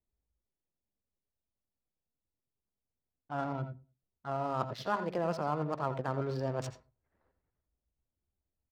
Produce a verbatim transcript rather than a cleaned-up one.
اه اه اشرح لي كده مثلا، اعمل مطعم كده اعمله ازاي مثلا؟